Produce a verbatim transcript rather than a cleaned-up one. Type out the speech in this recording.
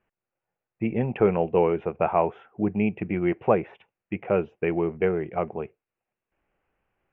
The internal doors of the house would need to be replaced because they were very ugly.